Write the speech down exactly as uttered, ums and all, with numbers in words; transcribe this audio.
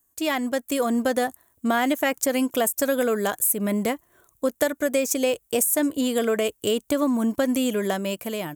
റ്റിഅൻപത്തിഒൻപത് manufacturing ക്ലസ്റ്ററുകളുള്ള cement, ഉത്തർപ്രദേശിലെ S M E കളുടെ ഏറ്റവും മുൻപന്തിയിലുള്ള മേഖലയാണ്.